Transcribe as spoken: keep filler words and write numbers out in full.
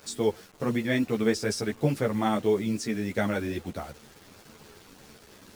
questo provvedimento dovesse essere confermato in sede di Camera dei Deputati.